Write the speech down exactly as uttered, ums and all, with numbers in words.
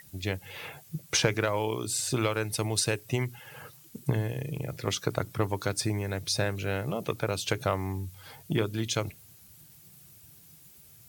gdzie przegrał z Lorenzo Musettim. Ja troszkę tak prowokacyjnie napisałem, że no to teraz czekam i odliczam